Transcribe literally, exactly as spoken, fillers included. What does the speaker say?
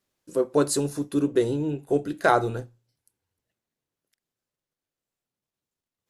vai- pode ser um futuro bem complicado, né?